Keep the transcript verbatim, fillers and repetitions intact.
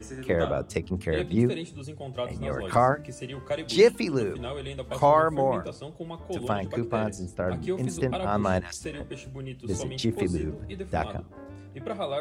care about taking care of you and your car. Jiffy Lube, car more. To find coupons and start an instant online estimate, visit jiffy lube dot com.